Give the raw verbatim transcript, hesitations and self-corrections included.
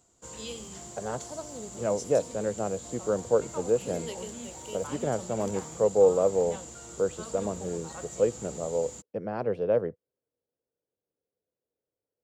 And that's, you know, yes, center's not a super important position, but if you can have someone who's Pro Bowl level versus someone who's replacement level, it matters at every